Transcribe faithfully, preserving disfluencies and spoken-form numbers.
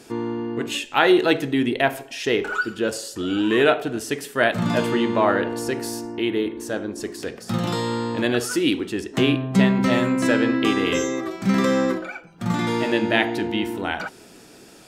which I like to do the F shape, to just slid up to the sixth fret. That's where you bar it, six, eight, eight, seven, six, six. And then a C, which is eight, ten, ten, seven, eight, eight. And then back to B flat.